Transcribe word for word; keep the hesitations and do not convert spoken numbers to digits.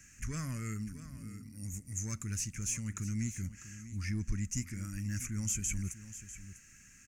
Toi, euh, on, on voit que la situation économique ou géopolitique a une influence sur notre...